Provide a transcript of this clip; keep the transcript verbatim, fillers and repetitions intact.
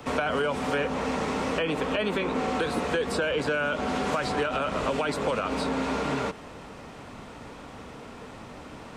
battery off of it, anything, anything that's, that uh, is a, basically a, a waste product.